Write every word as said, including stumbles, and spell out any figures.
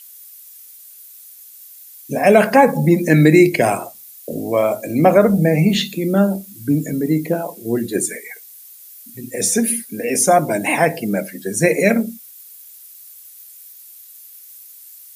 العلاقات بين أمريكا والمغرب ماهيش كما بين أمريكا والجزائر. للأسف العصابة الحاكمة في الجزائر